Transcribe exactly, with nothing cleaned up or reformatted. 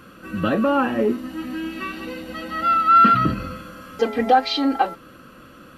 Bye-bye. The production of